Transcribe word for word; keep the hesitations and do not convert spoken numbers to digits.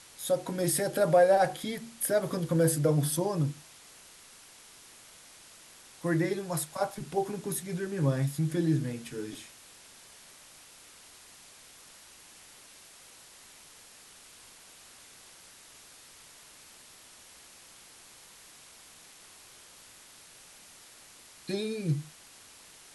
Só que comecei a trabalhar aqui, sabe quando começa a dar um sono? Acordei umas quatro e pouco, não consegui dormir mais, infelizmente hoje. Sim,